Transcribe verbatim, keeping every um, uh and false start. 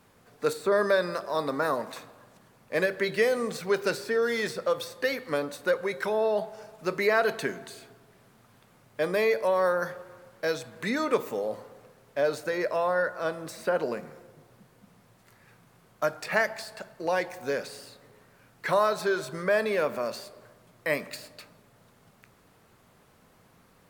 the Sermon on the Mount, and it begins with a series of statements that we call the Beatitudes. And they are as beautiful as they are unsettling. A text like this causes many of us angst.